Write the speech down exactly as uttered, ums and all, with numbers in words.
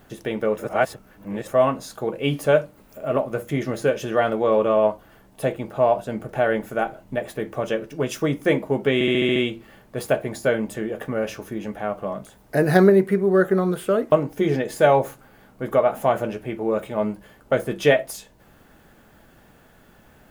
is being built for that in this France called ITER. A lot of the fusion researchers around the world are taking part and preparing for that next big project, which we think will be the stepping stone to a commercial fusion power plant. And how many people working on the site? On fusion itself, we've got about five hundred people working on both the jet